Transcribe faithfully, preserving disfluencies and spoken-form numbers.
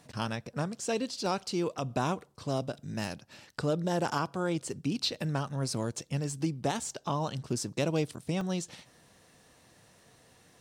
Connick, and I'm excited to talk to you about Club Med. Club Med operates beach and mountain resorts and is the best all-inclusive getaway for families